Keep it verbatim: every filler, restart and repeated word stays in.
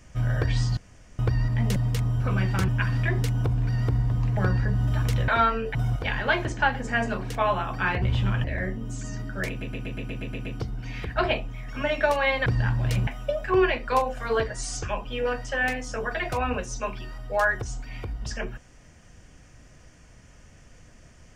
first and put my phone after. More productive. Um, yeah, I like this palette because it has no fallout animation on it there. It's great. Okay, I'm gonna go in that way. I think I'm gonna go for like a smoky look today. So we're gonna go in with smoky quartz. I'm just gonna put